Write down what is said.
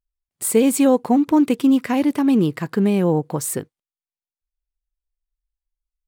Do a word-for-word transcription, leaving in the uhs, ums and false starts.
政治を根本的に変えるために革命を起こす。